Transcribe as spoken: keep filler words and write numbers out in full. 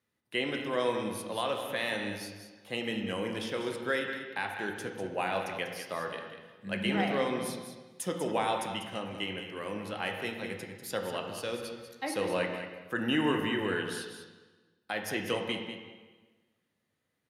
Game of Thrones, a lot of fans came in knowing the show was great after it took a while to get started. Like Game right. of Thrones took a while to become Game of Thrones, I think. Like it took several episodes. I so like for newer viewers, I'd say don't be